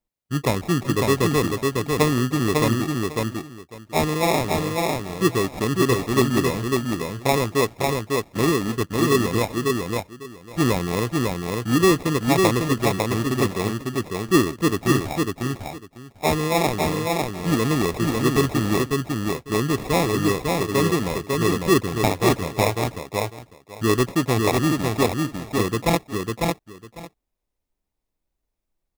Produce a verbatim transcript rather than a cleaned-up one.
你感兴趣的都在这里，欢迎订阅关注。二零二二年，是给全球的十个艺人发亮这发亮这没有一个值得原谅，值得原谅。近两年，近两年，娱乐圈的塌房的事件，咱们吃不穷，吃不穷，是这个精彩，这个精彩。二零二二年，艺人们也是十分敬业，真敬业，连着十二个月，观众们观众们各种大发小发小招，有的触碰法律底线，有的搭，有的搭，有的搭。